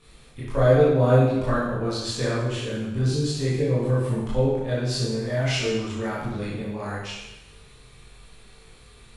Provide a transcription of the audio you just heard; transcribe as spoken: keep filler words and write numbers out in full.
A private wine department was established, and the business taken over from Pope, Edison, and Ashley was rapidly enlarged.